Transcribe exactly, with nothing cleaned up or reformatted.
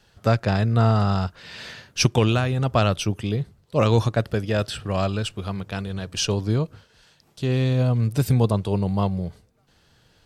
Ένα σου κολλάει ένα παρατσούκλι. Τώρα εγώ είχα κάτι παιδιά τις προάλλες που είχαμε κάνει ένα επεισόδιο και ε, δεν θυμόταν το όνομά μου